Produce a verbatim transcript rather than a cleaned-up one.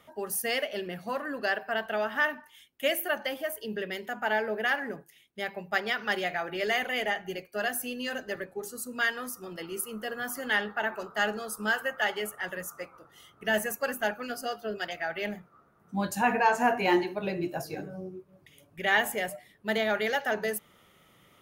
por ser el mejor lugar para trabajar. ¿Qué estrategias implementa para lograrlo? Me acompaña María Gabriela Herrera, directora senior de Recursos Humanos Mondelez Internacional, para contarnos más detalles al respecto. Gracias por estar con nosotros, María Gabriela. Muchas gracias a ti, Angie, por la invitación. Gracias. María Gabriela, tal vez